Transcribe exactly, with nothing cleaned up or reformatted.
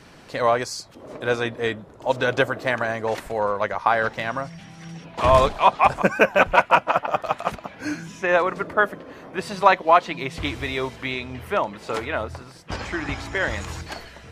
well, I guess it has a, a, a different camera angle for like a higher camera. Oh, oh. See, that would have been perfect. This is like watching a skate video being filmed, so you know this is true to the experience.